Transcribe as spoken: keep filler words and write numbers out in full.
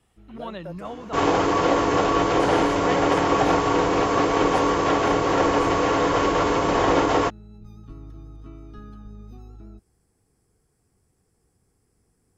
I want to know the...